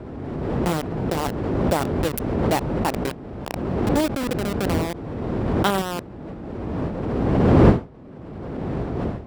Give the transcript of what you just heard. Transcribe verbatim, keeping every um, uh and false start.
that that that that that